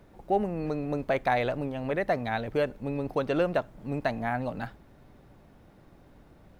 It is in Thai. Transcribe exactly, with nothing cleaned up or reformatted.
ว่ามึงมึงมึงไปไกลแล้วมึงยังไม่ได้แต่งงานเลยเพื่อนมึงมึงควรจะเริ่มจากมึงแต่งงานก่อนนะ